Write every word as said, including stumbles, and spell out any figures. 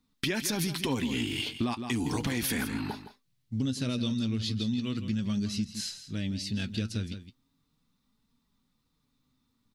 Piața Victoriei la Europa F M. Bună seara, doamnelor și domnilor, bine v-am găsit la emisiunea Piața Victoriei.